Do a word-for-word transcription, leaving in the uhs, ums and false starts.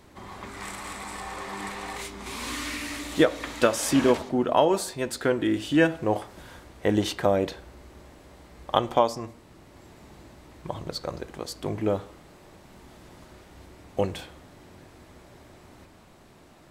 Ja, das sieht doch gut aus. Jetzt könnt ihr hier noch Helligkeit anpassen. Machen das Ganze etwas dunkler. Und